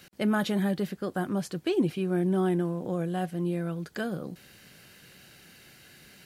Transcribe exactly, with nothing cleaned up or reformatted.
Imagine how difficult that must have been if you were a nine or, or eleven-year-old girl.